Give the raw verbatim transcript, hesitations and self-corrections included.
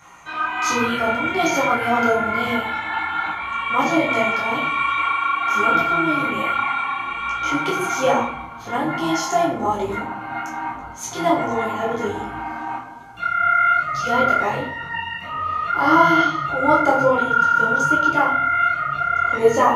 君がなんでそこにあるのね。まだ言ってるかい。気をつかめゆえ。吸血鬼やフランケンシュタインもあるよ。好きなものを選ぶといい。着替えたかい。ああ、思った通りとても素敵だ。これじゃ